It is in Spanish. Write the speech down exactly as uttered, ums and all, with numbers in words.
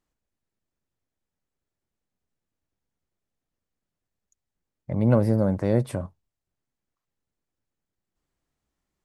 En mil novecientos noventa y ocho.